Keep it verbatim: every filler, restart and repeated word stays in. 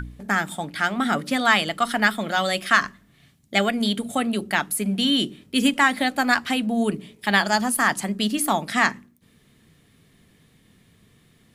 ต่างของทั้งมหาวิทยาลัยและก็คณะของเราเลยค่ะและวันนี้ทุกคนอยู่กับซินดี้ดิธิตา เครือรัตนไพบูลย์คณะรัฐศาสตร์ชั้นปีที่สองค่ะ